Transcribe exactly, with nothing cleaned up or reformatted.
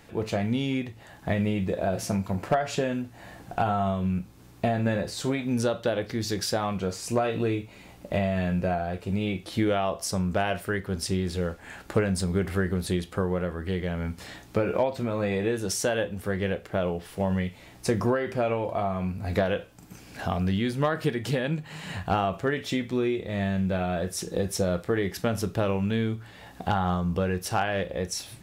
which I need. I need uh, some compression, um, and then it sweetens up that acoustic sound just slightly, and uh, I can E Q out some bad frequencies or put in some good frequencies per whatever gig I'm in. But ultimately it is a set it and forget it pedal for me. It's a great pedal. Um, I got it on the used market again, uh, pretty cheaply, and uh, it's it's a pretty expensive pedal new, um, but it's high. It's